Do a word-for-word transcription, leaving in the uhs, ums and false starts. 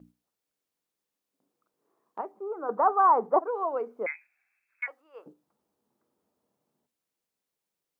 Афина, давай, здоровайся.